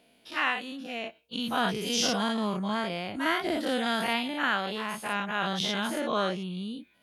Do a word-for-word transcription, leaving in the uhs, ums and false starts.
کردین که این بازی شما نرماله؟ من دکتر نازنین مهاری هستم، روانشناس بالینی